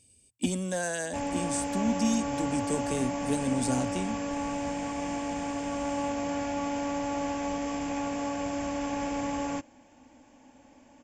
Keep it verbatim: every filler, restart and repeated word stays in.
In in studi dubito che vengano usati.